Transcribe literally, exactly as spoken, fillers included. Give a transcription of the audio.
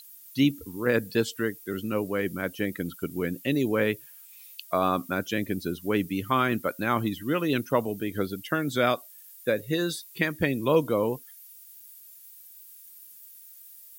deep red district. There's no way Matt Jenkins could win anyway. Uh, Matt Jenkins is way behind, but now he's really in trouble because it turns out that his campaign logo